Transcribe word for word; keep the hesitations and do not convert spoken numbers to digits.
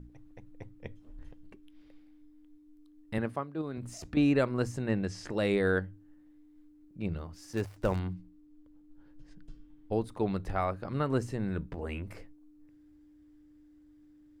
And if I'm doing speed, I'm listening to Slayer, you know, System, old school Metallica. I'm not listening to Blink.